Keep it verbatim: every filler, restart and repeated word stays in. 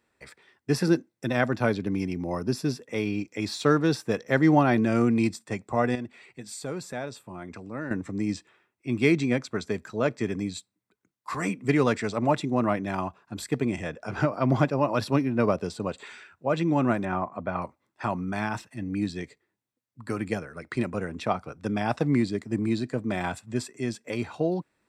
This isn't an advertiser to me anymore. This is a, a service that everyone I know needs to take part in. It's so satisfying to learn from these engaging experts they've collected in these great video lectures. I'm watching one right now. I'm skipping ahead. I'm, I'm, I, want, I just want you to know about this so much. Watching one right now about how math and music go together, like peanut butter and chocolate. The math of music, the music of math. This is a whole